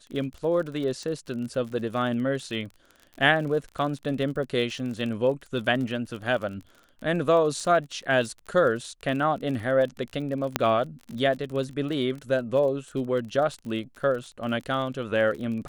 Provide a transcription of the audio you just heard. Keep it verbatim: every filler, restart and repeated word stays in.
implored the assistance of the divine mercy, and with constant imprecations invoked the vengeance of heaven. And though such as curse cannot inherit the kingdom of God, yet it was believed that those who were justly cursed on account of their impiety